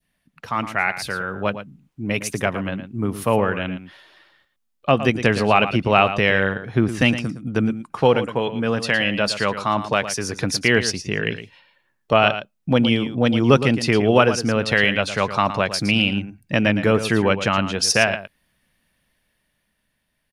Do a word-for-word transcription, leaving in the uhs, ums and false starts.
contracts or what makes the government move forward. And I think there's a lot of people out there who think the quote unquote military industrial complex is a conspiracy theory. But when you when you look into, well, what does military industrial complex mean, and then go through what John just said,